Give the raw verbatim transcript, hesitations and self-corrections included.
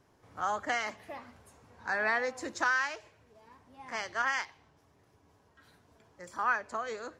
Okay. Correct. Are you ready to try? Yeah. Yeah. Okay, go ahead. It's hard, I told you.